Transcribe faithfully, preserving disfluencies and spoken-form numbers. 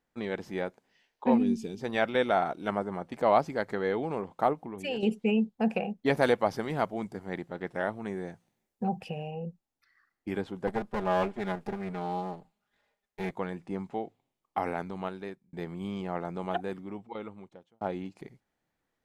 universidad comencé a Ujú. enseñarle la, la matemática básica que ve uno, los cálculos y eso. Sí, sí, ok, Y hasta le pasé mis apuntes, Mary, para que te hagas una idea. ok. Y resulta que el pelado al final terminó eh, con el tiempo hablando mal de, de mí, hablando mal del grupo de los muchachos ahí, que